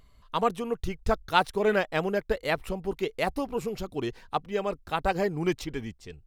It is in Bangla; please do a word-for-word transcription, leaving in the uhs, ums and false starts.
আমার জন্য ঠিকঠাক কাজ করে না এমন একটা অ্যাপ সম্পর্কে এত প্রশংসা করে আপনি আমার কাটা ঘায়ে নুনের ছিটে দিচ্ছেন।